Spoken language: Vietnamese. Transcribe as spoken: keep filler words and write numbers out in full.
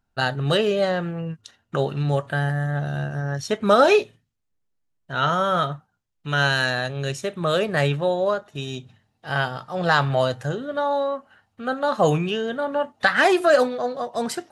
và mới um, đội một uh, sếp mới đó. Mà người sếp mới này vô á, thì à, ông làm mọi thứ nó nó nó hầu như nó nó trái với ông ông ông, ông sếp